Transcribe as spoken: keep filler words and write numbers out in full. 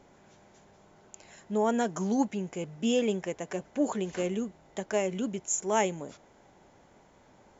но она глупенькая беленькая такая пухленькая такая любит слаймы